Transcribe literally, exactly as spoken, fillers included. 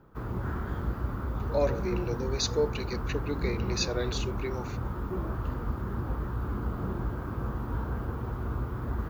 Orville, dove scopre che proprio Kelly sarà il suo primo figlio.